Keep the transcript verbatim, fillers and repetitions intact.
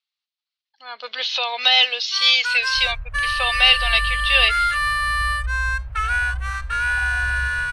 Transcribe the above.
Un peu plus formel aussi, c'est aussi un peu plus formel dans la culture et